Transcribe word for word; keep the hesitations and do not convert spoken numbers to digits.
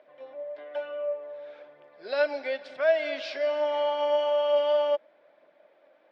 لم قد فيشون